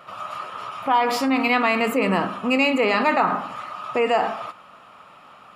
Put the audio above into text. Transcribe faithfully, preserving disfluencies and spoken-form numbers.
Fraction എങ്ങനെയാണ് minus ചെയ്യുന്നത്, ഇങ്ങനെയും ചെയ്യാം കേട്ടോ. അപ്പോൾ ഇത്